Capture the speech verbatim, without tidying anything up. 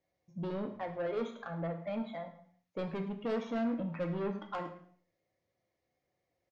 being abolished under tension, simplification introduced on